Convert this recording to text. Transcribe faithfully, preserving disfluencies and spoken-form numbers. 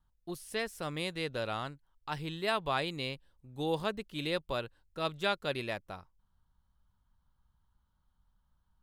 उस्सै समें दे दुरान, अहिल्या बाई ने गोहद किले पर कब्जा करी लैता।